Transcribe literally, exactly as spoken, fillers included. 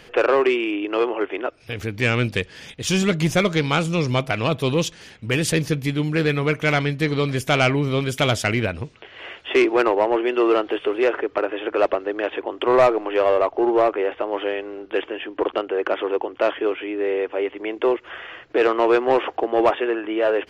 terror y no vemos el final. Efectivamente. Eso es lo, quizá lo que más nos mata, ¿no? A todos, ver esa incertidumbre de no ver claramente dónde está la luz, dónde está la salida, ¿no? Sí, bueno, vamos viendo durante estos días que parece ser que la pandemia se controla, que hemos llegado a la curva, que ya estamos en descenso importante de casos de contagios y de fallecimientos, pero no vemos cómo va a ser el día después